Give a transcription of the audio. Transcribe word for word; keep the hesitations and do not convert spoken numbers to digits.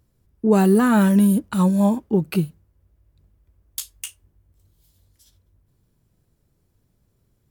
wà láàárín àwọn òkè.